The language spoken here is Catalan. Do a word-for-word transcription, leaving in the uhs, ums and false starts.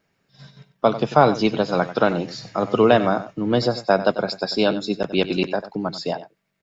Pel que fa als llibres electrònics, el problema només ha estat de prestacions i de viabilitat comercial.